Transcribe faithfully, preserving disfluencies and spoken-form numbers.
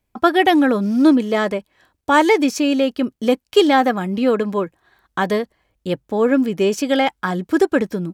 അപകടങ്ങളൊന്നുമില്ലാതെ പല ദിശയിലേക്കും ലക്കില്ലാതെ വണ്ടിയോടുമ്പോൾ അത് എപ്പോഴും വിദേശികളെ അത്ഭുതപ്പെടുത്തുന്നു.